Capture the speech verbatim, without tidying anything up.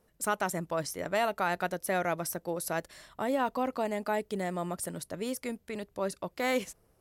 satasen pois siitä velkaa ja katsot seuraavassa kuussa, että ajaa korkoinen kaikkineen, mä oon maksanut sitä viisikymppiä nyt pois, okei.